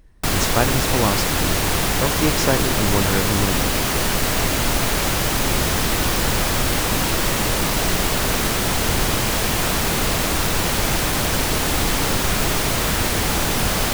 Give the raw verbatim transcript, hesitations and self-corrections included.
In spite of his philosophy, he felt the excitement and wonder of the moment.